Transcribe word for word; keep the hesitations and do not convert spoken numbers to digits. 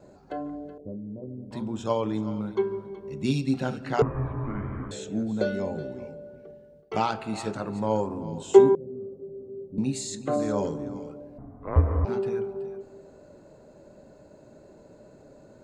Tibusolim ed idit arcanis una iovi, pacis et armorum sub misc deorum, pater